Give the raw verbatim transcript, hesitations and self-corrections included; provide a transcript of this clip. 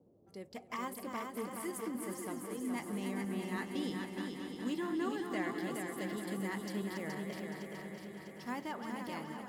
To ask about the existence of something that may or may not be. We don't know if there are cases that he cannot take care of it. Try that one again.